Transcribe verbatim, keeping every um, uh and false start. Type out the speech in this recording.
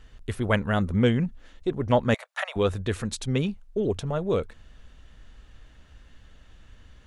If we went round the moon, it would not make a pennyworth of difference to me or to my work.